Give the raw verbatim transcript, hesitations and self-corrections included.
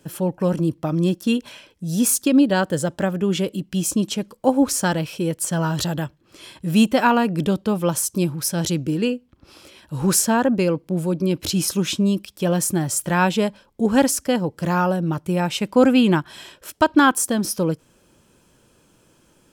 folklorní paměti, jistě mi dáte za pravdu, že i písniček o husarech je celá řada. Víte ale, kdo to vlastně husaři byli? Husar byl původně příslušník tělesné stráže uherského krále Matyáše Korvína v patnáctém století.